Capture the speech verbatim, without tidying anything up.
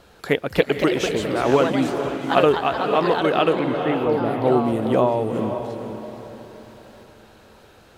Okay, I kept the British thing. Like, I weren't using. I don't. I, I'm not. Really, I don't really say words like homie and y'all and